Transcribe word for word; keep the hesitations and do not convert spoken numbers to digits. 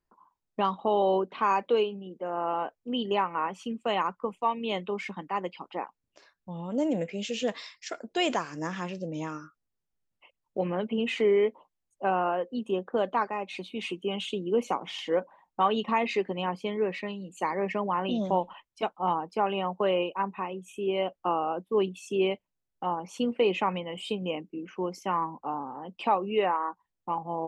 然后它对你的力量啊、兴奋啊各方面都是很大的挑战。哦，那你们平时是说对打呢，还是怎么样啊？我们平时呃一节课大概持续时间是一个小时，然后一开始肯定要先热身一下，热身完了以嗯后，教呃教练会安排一些呃做一些呃心肺上面的训练，比如说像呃跳跃啊，然后